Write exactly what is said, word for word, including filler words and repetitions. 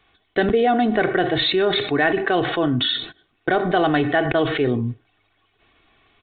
També hi ha una interpretació esporàdica al fons, prop de la meitat del film.